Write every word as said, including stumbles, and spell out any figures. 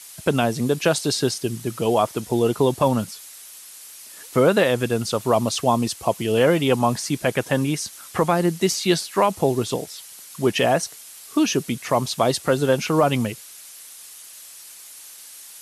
weaponizing the justice system to go after political opponents. Further evidence of Ramaswamy's popularity among CPAC attendees provided this year's straw poll results, which asked who should be Trump's vice presidential running mate.